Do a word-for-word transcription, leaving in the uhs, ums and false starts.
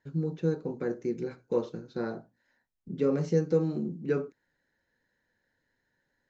es mucho de compartir las cosas, o sea, yo me siento, mm, yo